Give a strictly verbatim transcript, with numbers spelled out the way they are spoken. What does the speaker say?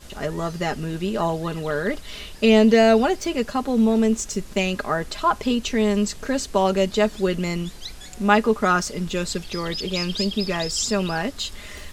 I love that movie, all one word. And I uh, want to take a couple moments to thank our top patrons, Chris Balga, Jeff Woodman, Michael Cross, and Joseph George. Again, thank you guys so much.